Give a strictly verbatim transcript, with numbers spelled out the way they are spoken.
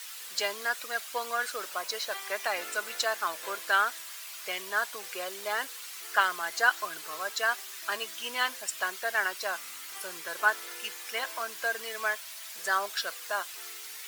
जेन्ना तुवें पंगड सोडपाचे शक्यतायेचो विचार हांव करतां तेन्ना तूं गेल्ल्यान कामाच्या अणभवाच्या आनी गिन्यान हस्तांतरणाच्या संदर्भांत कितलें अंतर निर्माण जावंक शकता